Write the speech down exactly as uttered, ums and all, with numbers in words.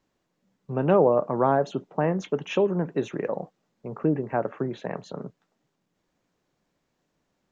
Manoah arrives with plans for the children of Israel, including how to free Samson.